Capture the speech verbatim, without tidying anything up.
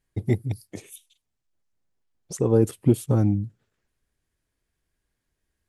Ça va être plus fun.